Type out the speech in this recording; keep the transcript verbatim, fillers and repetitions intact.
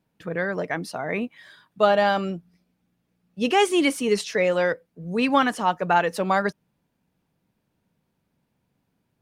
Twitter. Like, I'm sorry. But um, you guys need to see this trailer. We want to talk about it. So Margaret.